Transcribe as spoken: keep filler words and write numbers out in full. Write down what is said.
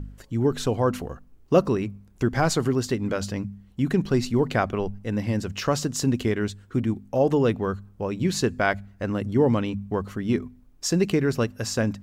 you work so hard for. Luckily, through passive real estate investing, you can place your capital in the hands of trusted syndicators who do all the legwork while you sit back and let your money work for you. Syndicators like Ascent